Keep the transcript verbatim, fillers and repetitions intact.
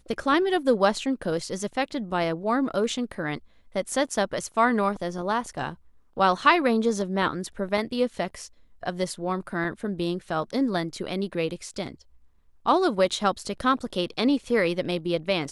The climate of the western coast is affected by a warm ocean current that sets up as far north as Alaska, while high ranges of mountains prevent the effects of this warm current from being felt inland to any great extent, all of which helps to complicate any theory that may be advanced